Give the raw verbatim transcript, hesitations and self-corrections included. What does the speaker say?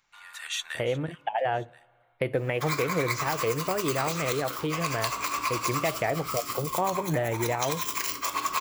Thì em mới tại là thì tuần này không kiểm thì tuần sau kiểm có gì đâu, này đi học thêm thôi mà, thì kiểm tra trễ một tuần cũng có vấn đề gì đâu.